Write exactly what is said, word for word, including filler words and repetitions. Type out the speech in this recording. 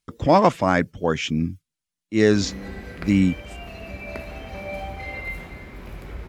The qualified portion is the